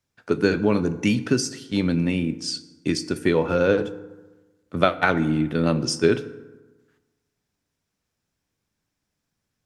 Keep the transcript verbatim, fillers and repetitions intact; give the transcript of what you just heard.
But the one of the deepest human needs is to feel heard, valued, and understood.